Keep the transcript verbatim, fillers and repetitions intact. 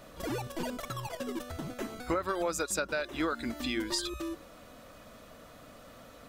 Whoever it was that said that, you are confused.